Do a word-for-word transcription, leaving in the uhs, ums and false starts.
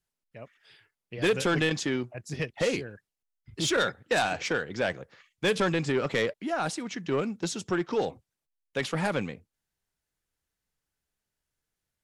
Yep. Yeah, then it turned into, that's it. Hey, sure. sure. Yeah, sure. Exactly. Then it turned into, okay, yeah, I see what you're doing. This is pretty cool. Thanks for having me.